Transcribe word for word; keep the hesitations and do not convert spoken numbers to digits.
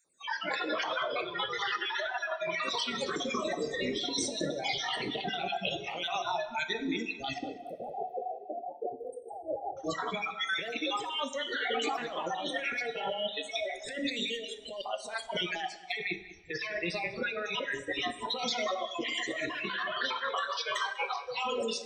I didn't mean it like that.